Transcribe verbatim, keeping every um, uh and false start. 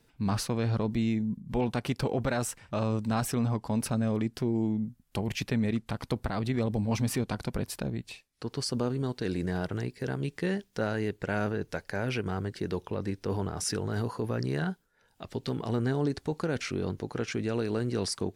masové hroby. Bol takýto obraz násilného konca neolitu do určitej miery takto pravdivý, alebo môžeme si ho takto predstaviť? Toto sa bavíme o tej lineárnej keramike. Tá je práve taká, že máme tie doklady toho násilného chovania. A potom ale neolit pokračuje. On pokračuje ďalej Lendelskou